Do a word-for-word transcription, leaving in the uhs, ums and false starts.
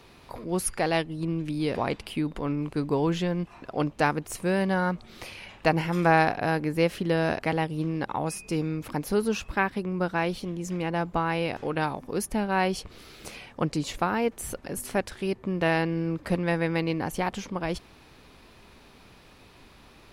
Großgalerien wie White Cube und Gagosian und David Zwirner. Dann haben wir äh, sehr viele Galerien aus dem französischsprachigen Bereich in diesem Jahr dabei oder auch Österreich. Und die Schweiz ist vertreten. Dann können wir, wenn wir in den asiatischen Bereich